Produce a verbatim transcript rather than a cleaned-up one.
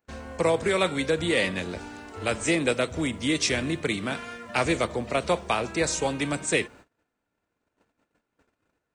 Proprio la guida di Enel, l'azienda da cui dieci anni prima aveva comprato appalti a suon di mazzette.